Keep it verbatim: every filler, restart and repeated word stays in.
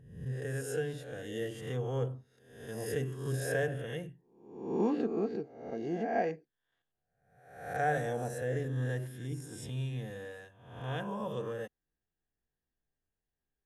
Interessante, cara. E é de terror. Eu não sei, tu curte série também? Curto, curto. Pode ir, vai. Cara, é uma série no Netflix, assim, é... não é nova agora.